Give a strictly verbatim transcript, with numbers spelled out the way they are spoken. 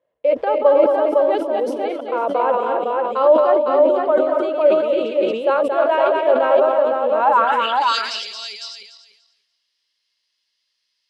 एतऽ बहुसंख्यक मुस्लिम आबादी आ ओकर हिंदू पड़ोसी के बीच सांप्रदायिक तनावक इतिहास